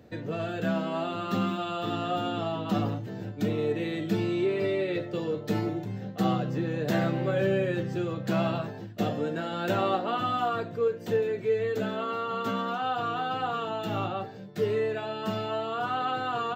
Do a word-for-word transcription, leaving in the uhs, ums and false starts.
भरा मेरे लिए तो तू आज है मर चुका, अब ना रहा कुछ गिला।